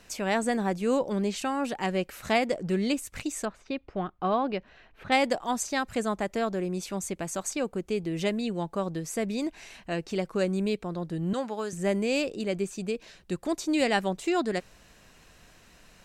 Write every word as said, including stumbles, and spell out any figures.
Sur AirZen Radio, on échange avec Fred de l'esprit sorcier point org. Fred, ancien présentateur de l'émission C'est pas sorcier, aux côtés de Jamy ou encore de Sabine, euh, qu'il a co-animé pendant de nombreuses années. Il a décidé de continuer à l'aventure de la...